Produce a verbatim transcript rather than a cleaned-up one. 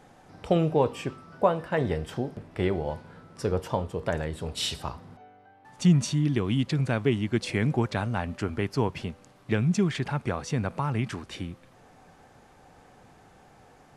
通过去观看演出，给我这个创作带来一种启发。近期，柳毅正在为一个全国展览准备作品，仍旧是他表现的芭蕾主题。